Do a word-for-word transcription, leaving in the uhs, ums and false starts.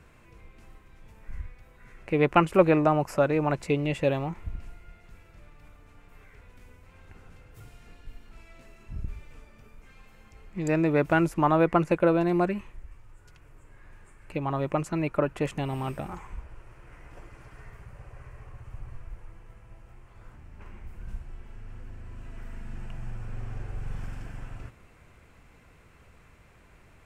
Okay, వెపన్స్లోకి వెళ్దాం ఒకసారి, మనకు చేంజ్ చేశారేమో. ఇదేంది వెపన్స్, మన వెపన్స్ ఎక్కడ పోయినాయి మరి? ఓకే, మన వెపన్స్ అన్నీ ఇక్కడ వచ్చేసినాయి అన్నమాట.